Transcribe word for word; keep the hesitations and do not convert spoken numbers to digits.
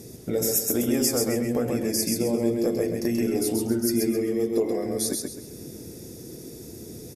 Las estrellas habían palidecido lentamente y el azul del cielo iba tornándose